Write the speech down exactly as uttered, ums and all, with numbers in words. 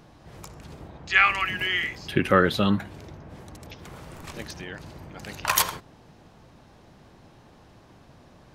Down on your knees. Two targets on. Next deer. I think he killed it.